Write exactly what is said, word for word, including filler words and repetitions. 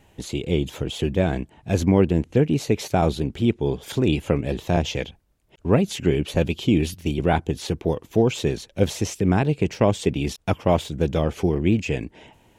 Aid for Sudan as more than thirty-six thousand people flee from El Fasher. Rights groups have accused the Rapid Support Forces of systematic atrocities across the Darfur region